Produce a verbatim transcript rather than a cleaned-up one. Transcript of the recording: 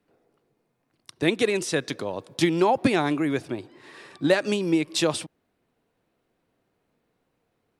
Then Gideon said to God, do not be angry with me. Let me make just